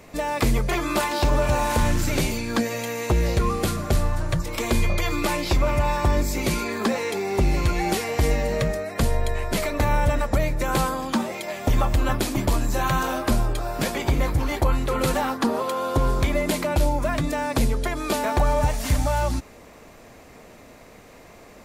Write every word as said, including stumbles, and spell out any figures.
Now can you be my Shivaransi way? Can you be my Shivaransi way? Nikangala na breakdown, imapuna kuni kwanza, maybe ine kuni kondolo lako, ine nikanuvana. Can you be my